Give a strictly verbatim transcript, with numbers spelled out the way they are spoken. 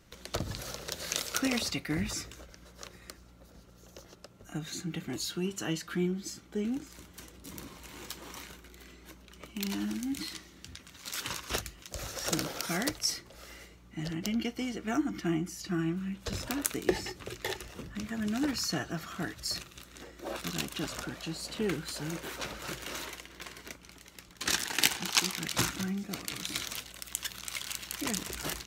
clear stickers of some different sweets, ice creams, things. And some hearts. And I didn't get these at Valentine's time. I just got these. I have another set of hearts that I just purchased too. So let's see if I can find those. Here they are.